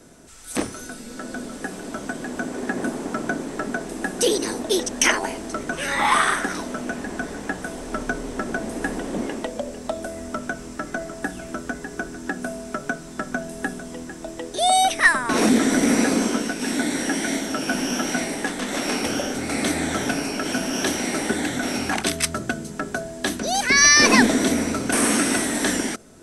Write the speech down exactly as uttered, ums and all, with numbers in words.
Dino, eat coward!